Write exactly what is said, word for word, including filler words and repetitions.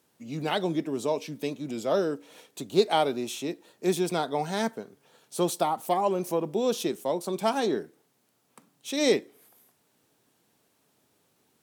you're not going to get the results you think you deserve to get out of this shit. It's just not going to happen. So stop falling for the bullshit, folks. I'm tired. Shit.